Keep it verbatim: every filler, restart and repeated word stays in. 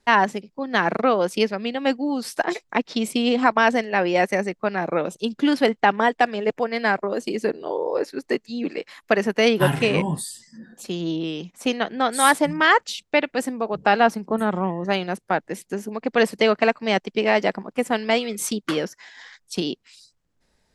la hacen con arroz y eso a mí no me gusta. Aquí sí jamás en la vida se hace con arroz. Incluso el tamal también le ponen arroz y eso no, eso es terrible. Por eso te digo que Arroz. sí, sí, no, no, no hacen match, pero pues en Bogotá lo hacen con arroz, hay unas partes. Entonces como que por eso te digo que la comida típica de allá como que son medio insípidos. Sí.